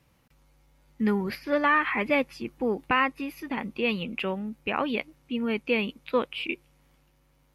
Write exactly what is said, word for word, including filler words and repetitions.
努斯拉还在几部巴基斯坦电影中表演并为电影作曲。